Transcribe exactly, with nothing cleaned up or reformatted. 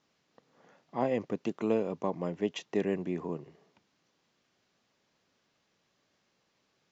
I Am particular about My Vegetarian Bee Hoon